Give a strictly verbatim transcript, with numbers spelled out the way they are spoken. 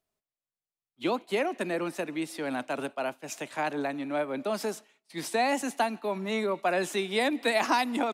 Yo quiero tener un servicio en la tarde para festejar el año nuevo. Entonces, si ustedes están conmigo para el siguiente año